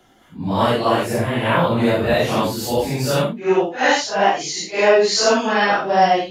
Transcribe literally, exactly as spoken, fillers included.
Might like to hang out and we have a better chance of spotting some. Your best bet is to go somewhere where